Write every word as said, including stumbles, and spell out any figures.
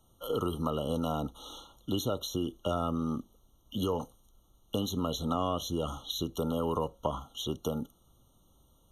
ryhmälle enää. Lisäksi äm, jo ensimmäisen Aasia, sitten Eurooppa, sitten